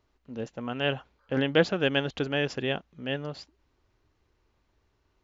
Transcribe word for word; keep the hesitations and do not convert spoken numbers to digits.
de esta manera. El inverso de menos tres medios sería menos